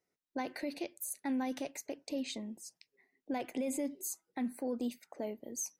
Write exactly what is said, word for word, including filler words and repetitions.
Like crickets and like expectations, like lizards and four-leaf clovers.